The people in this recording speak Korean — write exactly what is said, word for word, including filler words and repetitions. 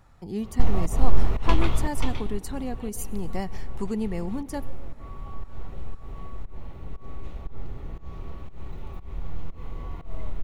일 차로에서 화물차 사고를 처리하고 있습니다. 부근이 매우 혼잡